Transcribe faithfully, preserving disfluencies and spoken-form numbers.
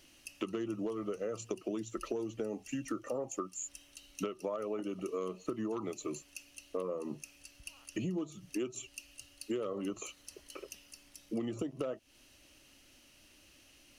debated whether to ask the police to close down future concerts that violated uh, city ordinances. Um, he was, it's, yeah, it's, when you think back